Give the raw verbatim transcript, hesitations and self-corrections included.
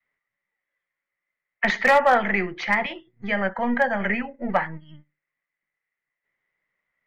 Es troba al riu Chari i a la conca del riu Ubangi.